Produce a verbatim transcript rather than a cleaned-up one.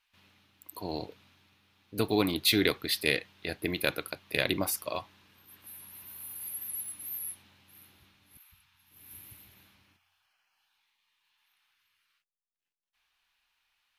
こうどこに注力してやってみたとかってありますか？